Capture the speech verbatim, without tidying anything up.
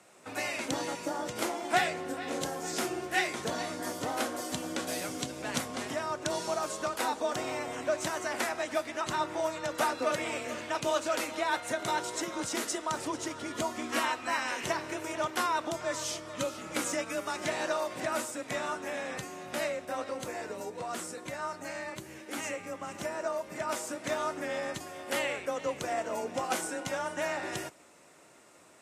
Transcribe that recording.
Hey, hey, 야 눈물 없이 떠나버린 널 찾아 헤매 여기 너 안 보이는 밤거리 나 모조리 곁에 마주치고 싶지만 솔직히 용기가 안 나 가끔 일어나 보면 쉬 여기 이제 그만 괴롭혔으면 해 hey, 너도 외로웠으면 해 이제 그만 괴롭혔으면 해 hey, 너도 외로웠으면 해